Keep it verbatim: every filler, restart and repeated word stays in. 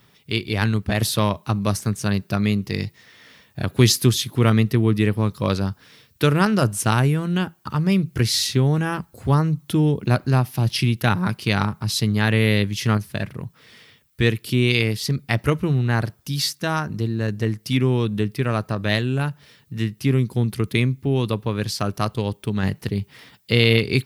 e, e hanno perso abbastanza nettamente. Eh, questo sicuramente vuol dire qualcosa. Tornando a Zion, a me impressiona quanto la, la facilità che ha a segnare vicino al ferro, perché è proprio un artista del, del, tiro, del tiro alla tabella, del tiro in controtempo dopo aver saltato otto metri, e, e